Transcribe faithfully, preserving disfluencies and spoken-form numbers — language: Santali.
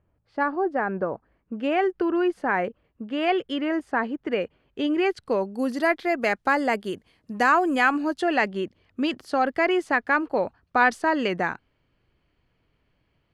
ᱥᱟᱦᱡᱟᱱ ᱫᱚ ᱜᱮᱞ ᱛᱩᱨᱩᱭ ᱥᱟᱭ ᱜᱮᱞ ᱤᱨᱟᱹᱞ ᱥᱟᱹᱦᱤᱛ ᱨᱮ ᱤᱝᱨᱮᱡᱽ ᱠᱚ ᱜᱩᱡᱽᱨᱟᱴ ᱨᱮ ᱵᱮᱯᱟᱨ ᱞᱟᱹᱜᱤᱫ ᱫᱟᱣ ᱧᱟᱢ ᱦᱚᱪᱚ ᱞᱟᱹᱜᱤᱫ ᱢᱤᱫ ᱥᱚᱨᱠᱟᱨᱤ ᱥᱟᱠᱟᱢ ᱠᱚ ᱯᱟᱨᱥᱟᱞ ᱞᱮᱫᱟ ᱾